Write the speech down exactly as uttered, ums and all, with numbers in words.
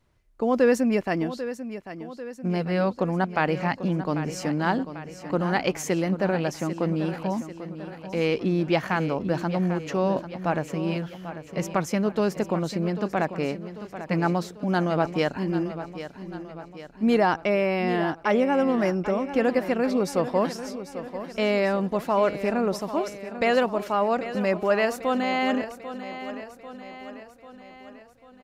¿Cómo te ves en diez años? Me veo con una pareja incondicional, con una excelente relación con mi hijo eh, y viajando, viajando mucho para seguir esparciendo todo este conocimiento para que tengamos una nueva tierra. Mira, eh, ha llegado el momento, quiero que cierres los ojos. Eh, por favor, cierra los ojos. Pedro, por favor, ¿me puedes poner...?